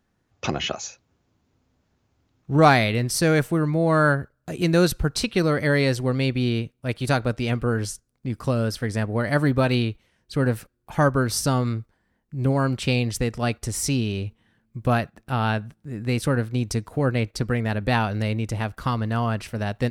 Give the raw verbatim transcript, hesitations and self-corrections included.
punish us. Right. And so if we're more in those particular areas where maybe, like you talk about the Emperor's New Clothes, for example, where everybody sort of harbors some norm change they'd like to see, but uh, they sort of need to coordinate to bring that about, and they need to have common knowledge for that, then